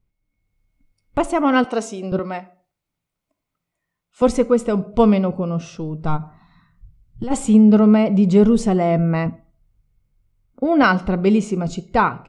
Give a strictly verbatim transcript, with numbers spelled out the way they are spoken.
Passiamo a un'altra sindrome. Forse questa è un po' meno conosciuta. La sindrome di Gerusalemme. Un'altra bellissima città